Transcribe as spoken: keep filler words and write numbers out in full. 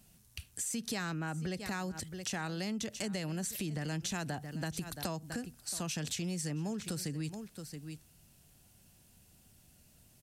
Si chiama Blackout Challenge ed è una sfida lanciata da TikTok, social cinese molto seguito